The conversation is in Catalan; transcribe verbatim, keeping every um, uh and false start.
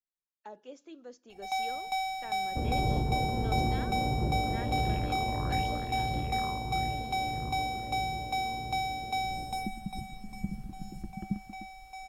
Aquesta investigació, tanmateix, no està unànimement acceptada.